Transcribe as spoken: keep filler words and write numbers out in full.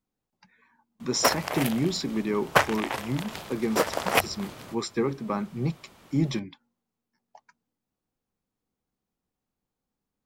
The second music video for Youth Against Racism was directed by Nick Egan.